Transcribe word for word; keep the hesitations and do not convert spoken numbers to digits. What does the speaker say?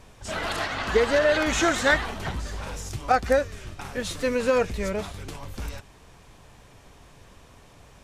Geceleri üşürsek bakın üstümüzü örtüyoruz.